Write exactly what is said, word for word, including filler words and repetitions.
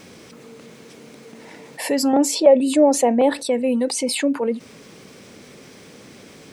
Faisant ainsi allusion à sa mère qui avait une obsession pour l'éducation.